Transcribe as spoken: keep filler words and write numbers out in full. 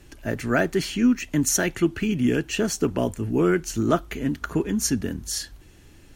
I'd write a huge encyclopedia just about the words luck and coincidence.